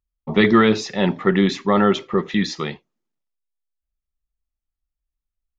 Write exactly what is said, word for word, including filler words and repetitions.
vigorous and produce runners profusely.